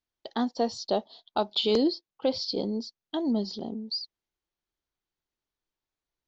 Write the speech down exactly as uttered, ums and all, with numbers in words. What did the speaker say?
ancestor of Jews, Christians, and Muslims.